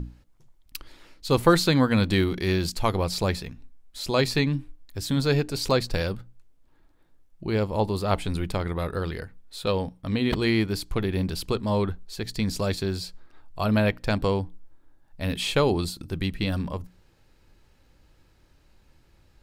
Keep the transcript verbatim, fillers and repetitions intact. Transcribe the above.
So the first thing we're going to do is talk about slicing. Slicing, as soon as I hit the slice tab, we have all those options we talked about earlier. So immediately this put it into split mode, sixteen slices, automatic tempo, and it shows the B P M of